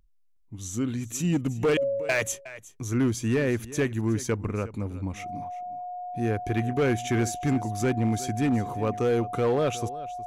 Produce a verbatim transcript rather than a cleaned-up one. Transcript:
Взлетит, блять! Злюсь я и втягиваюсь обратно в машину. Я перегибаюсь через спинку к заднему сиденью, хватаю калаш,